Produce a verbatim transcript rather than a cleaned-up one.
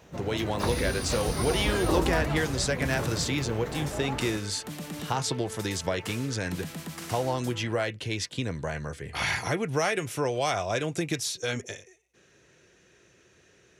the way you want to look at it. So what do you look at here in the second half of the season? What do you think is possible for these Vikings, and how long would you ride Case Keenum, Brian Murphy? I would ride him for a while. I don't think it's um,